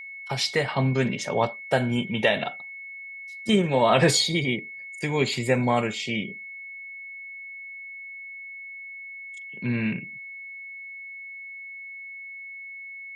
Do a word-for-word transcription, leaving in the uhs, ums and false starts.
足して半分にした割ったにみたいな。シティもあるし、すごい自然もあるし、うん。